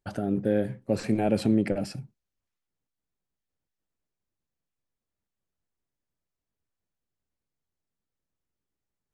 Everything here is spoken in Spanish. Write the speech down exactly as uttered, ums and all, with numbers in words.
bastante cocinar eso en mi casa.